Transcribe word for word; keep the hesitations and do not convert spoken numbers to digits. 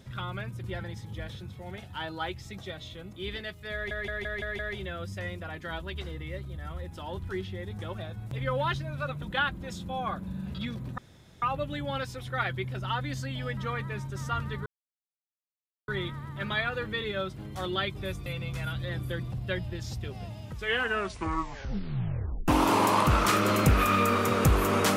comments if you have any suggestions for me. I like suggestions, even if they're, you know, saying that I drive like an idiot. You know, it's all appreciated. Go ahead. If you're watching this and you got this far, you probably want to subscribe because obviously you enjoyed this to some degree. And my other videos are like this, and, and they're they're this stupid. So yeah, guys.